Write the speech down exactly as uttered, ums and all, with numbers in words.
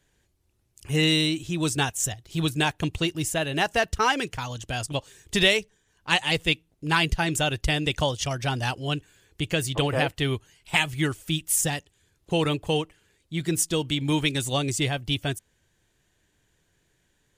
he he was not set. He was not completely set. And at that time in college basketball, today, I, I think nine times out of ten, they call a charge on that one because you don't okay. have to have your feet set, quote unquote. You can still be moving as long as you have defense.